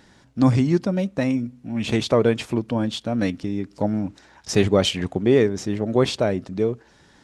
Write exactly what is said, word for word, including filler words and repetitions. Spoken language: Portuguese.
No Rio também tem uns restaurantes flutuantes também, que como vocês gostam de comer, vocês vão gostar, entendeu?